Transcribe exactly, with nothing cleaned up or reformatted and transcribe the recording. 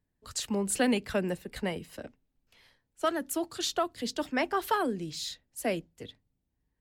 das Schmunzeln nicht verkneifen. «So ein Zuckerstock ist doch mega fallisch», sagt er.